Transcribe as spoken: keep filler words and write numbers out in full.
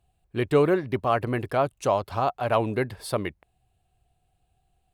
littoral department کا چوتھا اراونڈڈ سمٹ